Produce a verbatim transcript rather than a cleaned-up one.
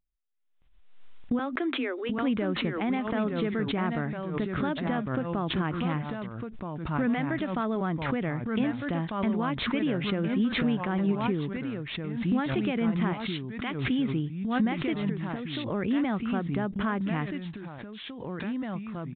Welcome to your weekly dose of N F L Jibber Jabber, the Club Dub Football Podcast. Remember to follow on Twitter, Insta, and watch video shows each week on YouTube. Want to get in touch? That's easy. Message through social or email Club Dub Podcast.